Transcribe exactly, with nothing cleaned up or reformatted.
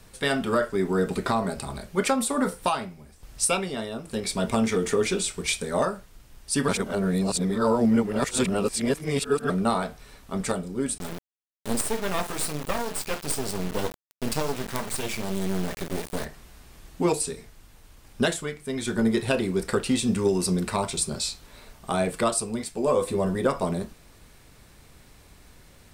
Spam directly were able to comment on it, which I'm sort of fine with. Semi I am thinks my puns are atrocious, which they are. I'm not. I'm trying to lose them. And Sigmund offers some valid skepticism that intelligent conversation on the internet could be a thing. We'll see. Next week, things are going to get heady with Cartesian dualism in consciousness. I've got some links below if you want to read up on it.